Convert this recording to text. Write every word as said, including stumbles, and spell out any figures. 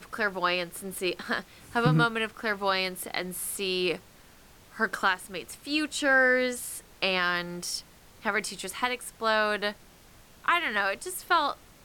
clairvoyance and see, have a mm-hmm. moment of clairvoyance and see her classmates' futures and have her teacher's head explode. I don't know. It just felt